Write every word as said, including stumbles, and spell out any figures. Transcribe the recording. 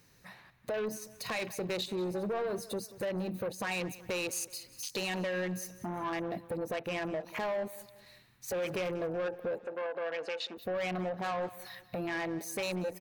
those types of issues, as well as just the need for science-based standards on things like animal health. So again, the work with the World Organization for Animal Health, and same with